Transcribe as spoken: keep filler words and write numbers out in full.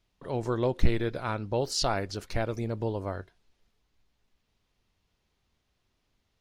over located on both sides of Catalina Boulevard.